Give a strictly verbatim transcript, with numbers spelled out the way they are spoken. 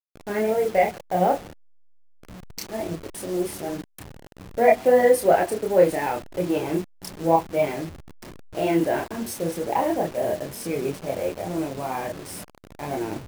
finally back up. I need to get some, some breakfast. Well, I took the boys out again, walked in, and uh, I'm so sorry. I have like a, a serious headache. I don't know why. I just, I don't know.